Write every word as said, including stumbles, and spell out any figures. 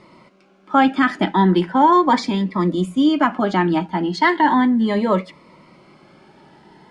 پایتخت آمریکا واشنگتن دی سی و پرجمعیت ترین شهر آن نیویورک